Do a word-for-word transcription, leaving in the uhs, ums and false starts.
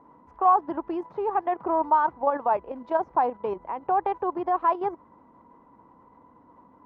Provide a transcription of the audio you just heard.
crossed the rupees three hundred crore mark worldwide in just five days and touted to be the highest